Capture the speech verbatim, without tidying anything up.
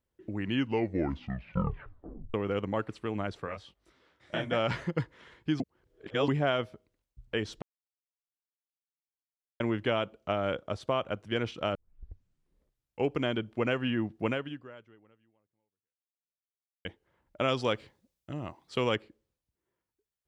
We need low voices. Over there, the market's real nice for us. And uh, he's we have a spot, and we've got uh, a spot at the Vienna uh, open-ended. Whenever you whenever you graduate, whenever you want to come over here. And I was like, oh, so like